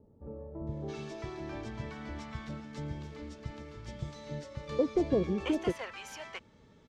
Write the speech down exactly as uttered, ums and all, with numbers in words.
Este servicio, este te... servicio te...